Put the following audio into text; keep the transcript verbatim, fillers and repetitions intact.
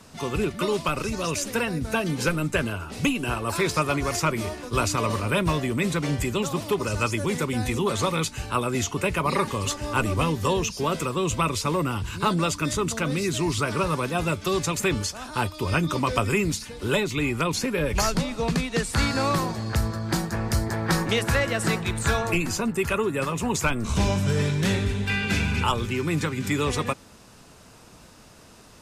Cocodril Club arriba als trenta anys en antena. Vine a la festa d'aniversari. La celebrarem el diumenge vint-i-dos d'octubre de divuit a vint-i-dues hores a la discoteca Barrocos, Aribau dos quatre dos Barcelona, amb les cançons que més us agrada ballar de tots els temps. Actuaran com a padrins Leslie del Cirex. Maldigo mi destino, mi estrella se eclipsó. I Santi Carulla dels Mustang. El diumenge vint-i-dos a